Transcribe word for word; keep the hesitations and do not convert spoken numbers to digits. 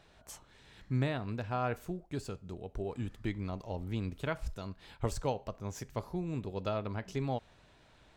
Men det här fokuset då på utbyggnad av vindkraften har skapat en situation då där de här klimat